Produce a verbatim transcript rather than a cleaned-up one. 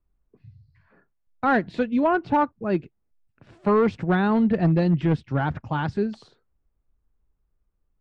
All right, so you want to talk like first round and then just draft classes?